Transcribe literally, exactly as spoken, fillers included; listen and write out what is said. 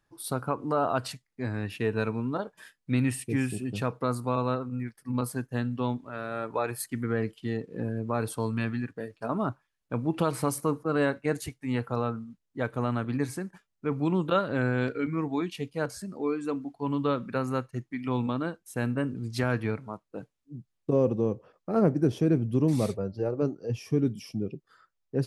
sakatlığa açık e, şeyler bunlar. Menisküs, Kesinlikle. çapraz bağların yırtılması, tendon, e, varis gibi belki e, varis olmayabilir belki ama ya bu tarz hastalıklara ya- gerçekten yakalan, yakalanabilirsin ve bunu da e, ömür boyu çekersin. O yüzden bu konuda biraz daha tedbirli olmanı senden rica ediyorum hatta. Doğru doğru. Ha, bir de şöyle bir durum var bence. Yani ben e, şöyle düşünüyorum.